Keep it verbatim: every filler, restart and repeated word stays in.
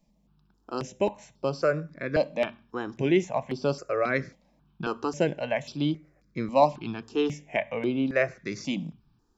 A spokesperson added that when police officers arrived, the person allegedly involved in the case had already left the scene.